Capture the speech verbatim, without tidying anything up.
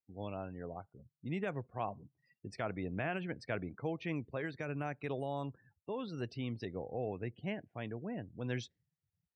going on in your locker room. You need to have a problem. It's got to be in management. It's got to be in coaching. Players got to not get along. Those are the teams they go, oh, they can't find a win. When there's